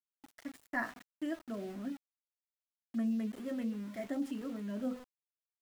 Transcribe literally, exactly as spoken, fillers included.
khách sạn, xiếc đồ ấy. Mình mình tự nhiên mình cái tâm trí của mình nó được